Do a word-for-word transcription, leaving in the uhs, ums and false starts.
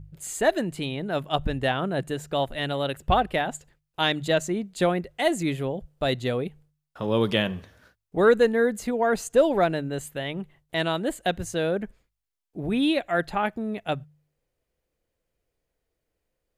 seventeen of Up and Down, a Disc Golf Analytics podcast. I'm Jesse, joined as usual by Joey. Hello again. We're the nerds who are still running this thing, and on this episode, we are talking about